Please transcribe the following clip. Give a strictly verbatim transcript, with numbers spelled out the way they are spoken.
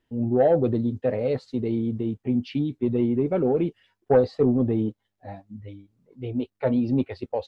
un luogo degli interessi, dei, dei principi, dei, dei valori, può essere uno dei, eh, dei, dei meccanismi che si possono